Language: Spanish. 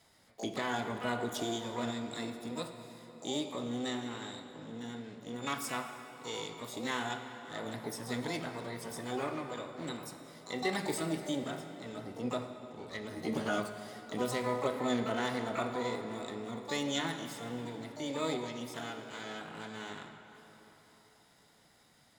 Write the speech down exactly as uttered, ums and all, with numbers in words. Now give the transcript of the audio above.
picar, comprar cuchillos, bueno, hay, hay distintos, y con una, con una, una masa eh, cocinada, hay algunas que se hacen fritas, otras que se hacen al horno, pero una masa. El tema es que son distintas en los distintos, en los distintos lados. Entonces vos podés comer empanadas en la parte norteña y son de un estilo, y venís a, a